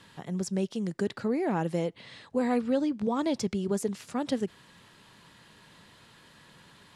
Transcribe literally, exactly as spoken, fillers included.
and was making a good career out of it. Where I really wanted to be was in front of the